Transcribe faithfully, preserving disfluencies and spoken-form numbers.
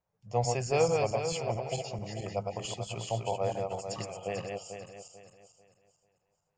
Dans ses œuvres, l'action est continue et l'approche socio-temporelle reste historique.